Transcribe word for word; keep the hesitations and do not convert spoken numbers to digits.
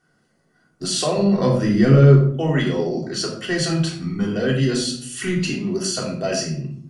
The song of the yellow oriole is a pleasant, melodious fluting with some buzzing.